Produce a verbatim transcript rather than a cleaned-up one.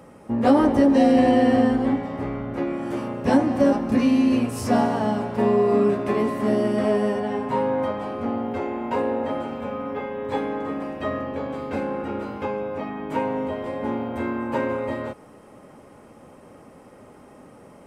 No tener tanta prisa por crecer.